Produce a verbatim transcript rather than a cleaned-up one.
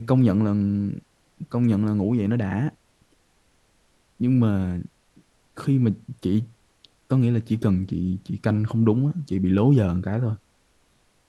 công nhận là công nhận là ngủ vậy nó đã, nhưng mà khi mà chị có nghĩa là chỉ cần chị chị canh không đúng á, chị bị lố giờ một cái thôi